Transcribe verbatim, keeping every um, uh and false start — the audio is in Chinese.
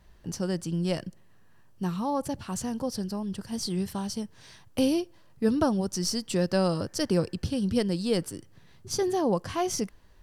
车的经验，然后在爬山的过程中你就开始去发现，诶，原本我只是觉得这里有一片一片的叶子，现在我开始